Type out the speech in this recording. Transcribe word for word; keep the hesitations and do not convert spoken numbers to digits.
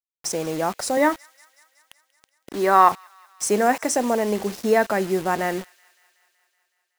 jaksoja. Ja siinä on ehkä semmoinen niinku hiekanjyvänen